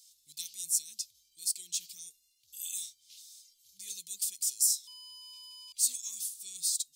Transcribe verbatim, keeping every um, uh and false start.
With that being said, let's go and check out uh, the other bug fixes. So our first